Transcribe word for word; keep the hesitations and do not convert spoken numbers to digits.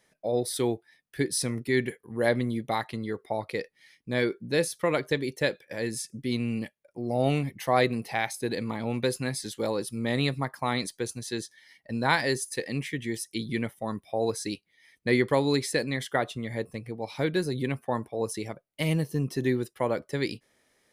also put some good revenue back in your pocket. Now, this productivity tip has been long tried and tested in my own business as well as many of my clients' businesses, and that is to introduce a uniform policy. Now, you're probably sitting there scratching your head thinking, well, how does a uniform policy have anything to do with productivity?